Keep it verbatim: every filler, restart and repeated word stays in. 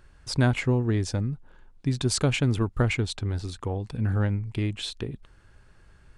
this natural reason, these discussions were precious to Missus Gold in her engaged state.